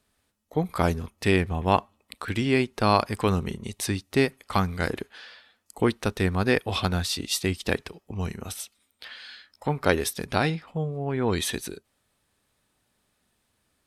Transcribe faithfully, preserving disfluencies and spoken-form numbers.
今回のテーマはクリエイターエコノミーについて考える。こういったテーマでお話ししていきたいと思います。今回ですね、台本を用意せず、